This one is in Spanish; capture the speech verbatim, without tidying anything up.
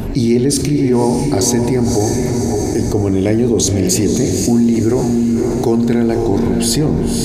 Y él escribió hace tiempo, como en el año dos mil siete, un libro contra la corrupción.